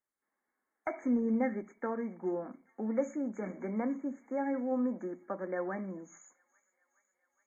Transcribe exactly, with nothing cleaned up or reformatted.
Akken yenna Victor Hugo, ulac iǧehden am tikti iwumi d-yewweḍ lawan-is.